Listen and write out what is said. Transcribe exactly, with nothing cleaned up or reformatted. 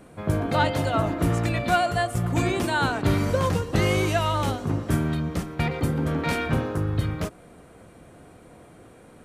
Like Skribbles queen,